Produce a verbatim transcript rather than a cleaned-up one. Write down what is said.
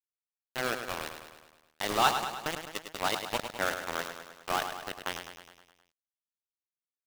Territory. A license plate is displayed for territory. Right.